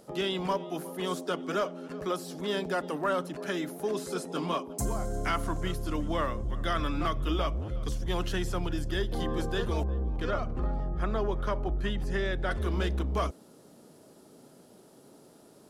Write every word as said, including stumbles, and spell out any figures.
Game up if we don't step it up. Plus we ain't got the royalty paid full system up. Afrobeats to the world, we're gonna knuckle up. Cause we gon' chase some of these gatekeepers, they gon' f*** it up. I know a couple peeps here that could make a buck.